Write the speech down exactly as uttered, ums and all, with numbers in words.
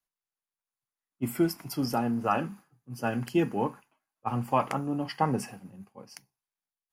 Die Fürsten zu Salm-Salm und Salm-Kyrburg waren fortan nur noch Standesherren in Preußen.